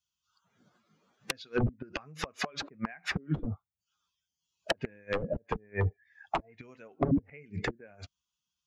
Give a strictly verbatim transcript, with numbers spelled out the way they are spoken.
Altså, at vi er blevet bange for, at folk skal mærke følelser. At, øh, at øh, ej, det var da ubehageligt, det der.